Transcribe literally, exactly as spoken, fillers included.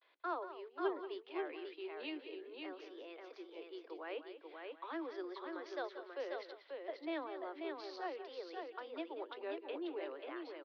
Oh, you wouldn't be Carrie if you knew him, Elsie answered in her eager way. I was a little myself at first, but now I love him so dearly, I never want to go anywhere without him.